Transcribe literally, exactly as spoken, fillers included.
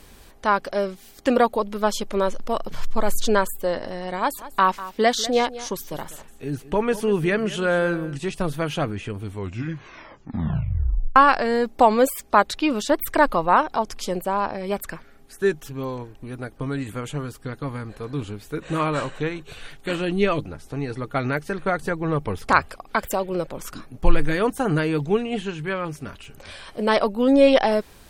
Tak, w tym roku odbywa się po, nas, po, po raz trzynasty raz, a w Lesznie szósty raz. Pomysł wiem, że gdzieś tam z Warszawy się wywodzi. A y, pomysł paczki wyszedł z Krakowa od księdza Jacka. Wstyd, bo jednak pomylić Warszawę z Krakowem to duży wstyd, no ale okej. Okay. Że nie od nas, to nie jest lokalna akcja, tylko akcja ogólnopolska. Tak, akcja ogólnopolska. Polegająca najogólniej rzecz biorąc na czym? Najogólniej e,